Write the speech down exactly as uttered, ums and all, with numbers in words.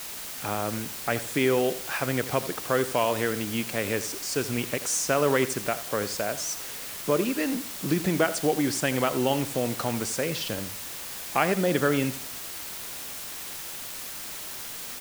Um, I feel having a public profile here in the U K has certainly accelerated that process. But even looping back to what we were saying about long-form conversation, I have made a very